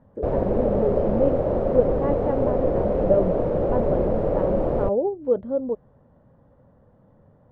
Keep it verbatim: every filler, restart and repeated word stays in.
Dự án đường Hồ Chí Minh vượt hai trăm ba mươi tám tỷ đồng, ban quản lý dự án sáu vượt hơn một